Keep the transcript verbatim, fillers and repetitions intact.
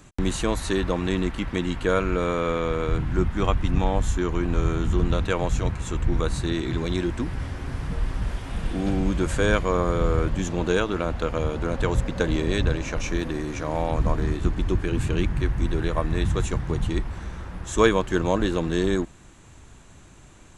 La mission, c'est d'emmener une équipe médicale euh, le plus rapidement sur une zone d'intervention qui se trouve assez éloignée de tout, ou de faire euh, du secondaire, de l'interhospitalier, d'aller chercher des gens dans les hôpitaux périphériques et puis de les ramener soit sur Poitiers, soit éventuellement de les emmener